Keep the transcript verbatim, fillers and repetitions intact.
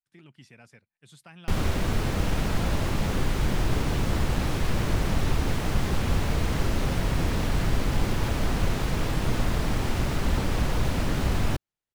lo quisiera hacer. Eso está en la...